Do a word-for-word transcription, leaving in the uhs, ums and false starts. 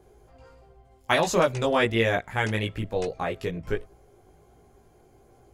I also have no idea how many people I can put